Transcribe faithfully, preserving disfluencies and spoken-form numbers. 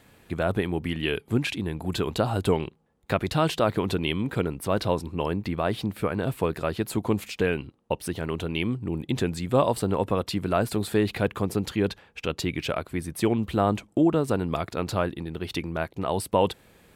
Gewerbeimmobilie wünscht Ihnen gute Unterhaltung. Kapitalstarke Unternehmen können zweitausendneun die Weichen für eine erfolgreiche Zukunft stellen. Ob sich ein Unternehmen nun intensiver auf seine operative Leistungsfähigkeit konzentriert, strategische Akquisitionen plant oder seinen Marktanteil in den richtigen Märkten ausbaut,